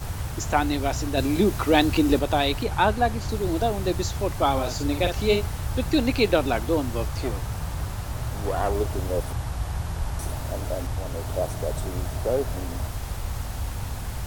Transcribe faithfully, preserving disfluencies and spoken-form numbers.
स्थानीय बासिन्दा ल्युक ऱ्यान्किनले बताए कि आगलागी सुरु हुँदा उनले विस्फोटको आवाज सुनेका थिए र त्यो निकै डरलाग्दो अनुभव थियो।